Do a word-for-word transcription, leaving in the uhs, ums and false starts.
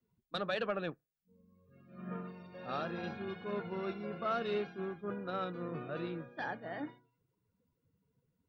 మనం బయటపడలేము. ఆరేసుకోబోయి పారేసుకున్నాను హరి. సాగర్,